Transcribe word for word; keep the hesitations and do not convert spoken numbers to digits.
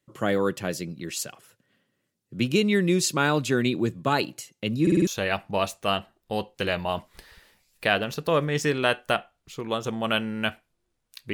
prioritizing yourself. Begin your new smile journey with Byte and use... ja vastaan ottelemaan. Käytännössä toimii sillä, että sulla on semmoinen